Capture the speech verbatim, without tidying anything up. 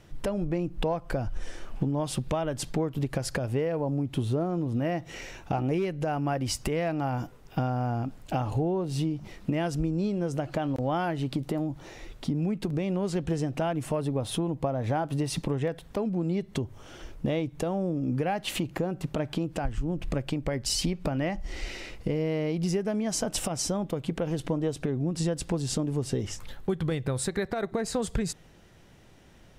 também toca o nosso Paradesporto de Cascavel há muitos anos, né? A Leda, a Maristela, a, a Rose, né? As meninas da canoagem que, tem, que muito bem nos representaram em Foz do Iguaçu, no Parajapes, desse projeto tão bonito, né? E tão gratificante para quem está junto, para quem participa, né? É, e dizer da minha satisfação, estou aqui para responder as perguntas e à disposição de vocês. Muito bem, então. Secretário, quais são os principais